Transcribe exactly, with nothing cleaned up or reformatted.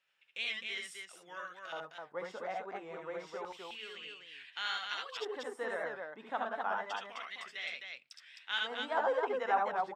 in this work of, of racial equity and racial healing. Um, I want you to consider becoming a financial partner today. Um, and the other thing that I want you to